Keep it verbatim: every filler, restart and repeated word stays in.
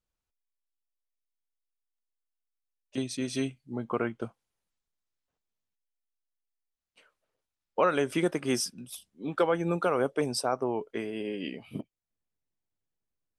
Sí, sí, sí, muy correcto. Órale, fíjate que es- es- un caballo nunca lo había pensado. eh,